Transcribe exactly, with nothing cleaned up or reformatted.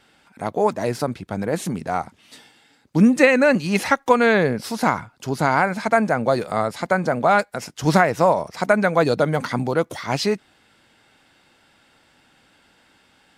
라고 날선 비판을 했습니다. 문제는 이 사건을 수사, 조사한 사단장과, 어, 사단장과, 조사해서 사단장과 여덟 명 간부를 과실